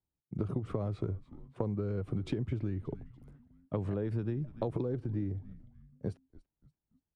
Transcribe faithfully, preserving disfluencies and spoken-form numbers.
de groepsfase van de, van de Champions League. Overleefde die? Overleefde die. En